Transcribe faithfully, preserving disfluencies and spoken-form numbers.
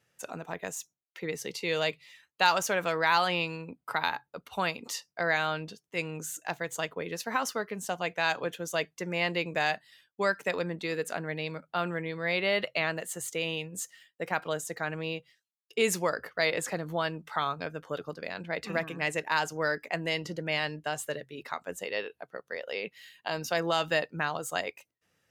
on the podcast previously too, like that was sort of a rallying cry- point around things, efforts like wages for housework and stuff like that, which was like demanding that work that women do that's unrenum- unremunerated and that sustains the capitalist economy is work, right? It's kind of one prong of the political demand, right? To mm-hmm. recognize it as work and then to demand thus that it be compensated appropriately. Um, so I love that Mal is like,